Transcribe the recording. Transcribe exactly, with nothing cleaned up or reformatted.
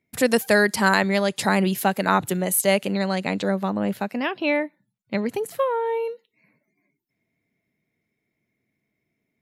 After the third time, you're like trying to be fucking optimistic and you're like, I drove all the way fucking out here. Everything's fine.